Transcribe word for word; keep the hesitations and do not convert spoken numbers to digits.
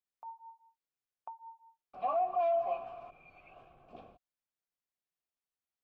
Door closing.